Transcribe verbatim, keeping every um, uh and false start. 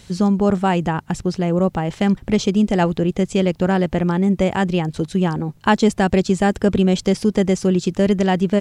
Zombor Vaida, a spus la Europa F M președintele Autorității Electorale Permanente Adrian Țoțuianu. Acesta a precizat că primește sute de solicitări de la diverse